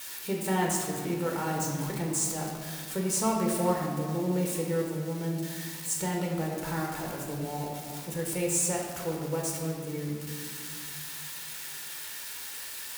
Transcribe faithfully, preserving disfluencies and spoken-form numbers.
He advanced with eager eyes and quickened step, for he saw before him the lonely figure of a woman standing by the parapet of the wall, with her face set toward the westward view.